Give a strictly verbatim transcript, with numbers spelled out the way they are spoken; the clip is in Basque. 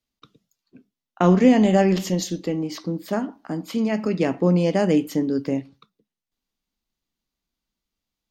Aurrean erabiltzen zuten hizkuntza antzinako japoniera deitzen dute.